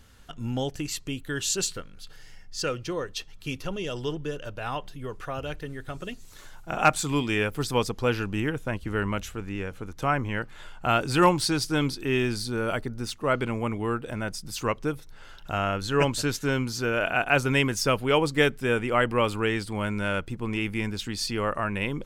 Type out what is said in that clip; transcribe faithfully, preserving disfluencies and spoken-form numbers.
multi-speaker systems. So, George, can you tell me a little bit about your product and your company? Uh, absolutely. Uh, first of all, it's a pleasure to be here. Thank you very much for the uh, for the time here. Uh, Zero Home Systems is, uh, I could describe it in one word, and that's disruptive. Uh, Zero Home Systems, uh, as the name itself, we always get the, the eyebrows raised when uh, people in the A V industry see our, our name.